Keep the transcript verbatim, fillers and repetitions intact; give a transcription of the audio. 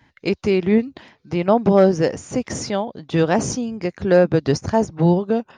était l'une des nombreuses sections du Racing Club de Strasbourg.